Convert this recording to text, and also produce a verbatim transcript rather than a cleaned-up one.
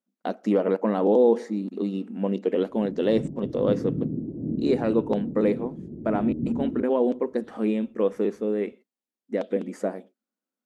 activarlas con la voz y, y monitorearlas con el teléfono y todo eso, pues. Y es algo complejo. Para mí es complejo aún porque estoy en proceso de, de aprendizaje.